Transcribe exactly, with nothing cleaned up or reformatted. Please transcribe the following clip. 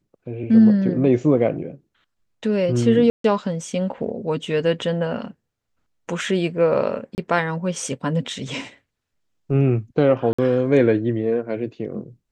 还是什么，就嗯，类似的感觉。对，其实嗯，幼教很辛苦，我觉得真的不是一个一般人会喜欢的职业。嗯，但是好多人为了移民还是挺